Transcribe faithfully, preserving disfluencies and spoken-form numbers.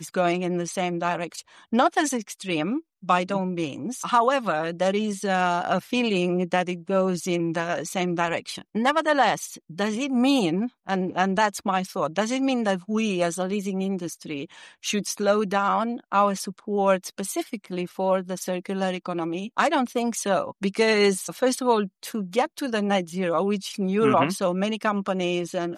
is going in the same direction. Not as extreme by no means. However, there is a, a feeling that it goes in the same direction. Nevertheless, does it mean, and, and that's my thought, does it mean that we as a leasing industry should slow down our support specifically for the circular economy? I don't think so. Because first of all, to get to the net zero, which in Europe, mm-hmm. so many companies and